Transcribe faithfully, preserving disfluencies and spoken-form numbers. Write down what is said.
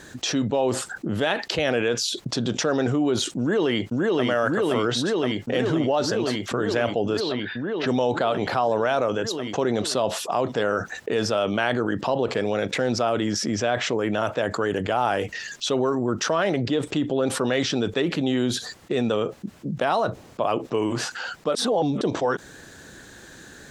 to both vet candidates to determine who was really, really, America really, first, really, and really, who wasn't. Really, For example, this really, really, Jamoke really, out in Colorado that's really, putting himself really, out there as a MAGA Republican when it turns out he's he's actually not that great a guy. So we're we're trying to give people information that they can use in the ballot booth, but so important.